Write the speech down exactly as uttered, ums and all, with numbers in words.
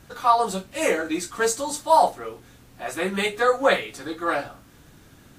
the columns of air these crystals fall through as they make their way to the ground.